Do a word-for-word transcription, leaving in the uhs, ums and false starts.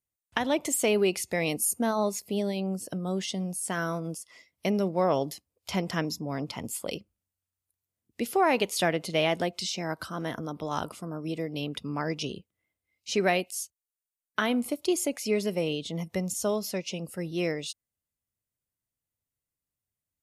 I'd like to say we experience smells, feelings, emotions, sounds in the world ten times more intensely. Before I get started today, I'd like to share a comment on the blog from a reader named Margie. She writes, I'm fifty-six years of age and have been soul searching for years.